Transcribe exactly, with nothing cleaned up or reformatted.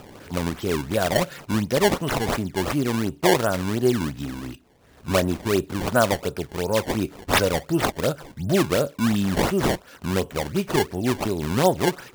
Маникей вяра интересно са синтезирани по-ранни религии. Маникей признава като пророци Заратустра, Буда и Исус, но твърди, че е получил ново